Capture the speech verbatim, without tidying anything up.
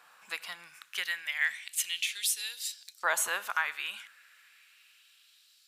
that can get in there. It's an intrusive, aggressive ivy.